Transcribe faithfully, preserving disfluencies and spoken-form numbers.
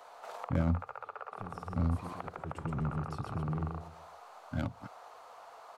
Ja. Das ist ja viel mit der Kultur zu tun. Ja.